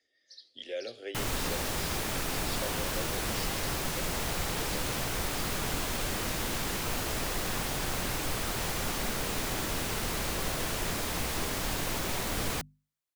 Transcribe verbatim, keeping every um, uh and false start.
Il est alors rayé du service.